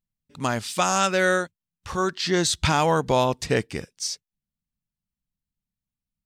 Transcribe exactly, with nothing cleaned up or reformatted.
My father purchased Powerball tickets.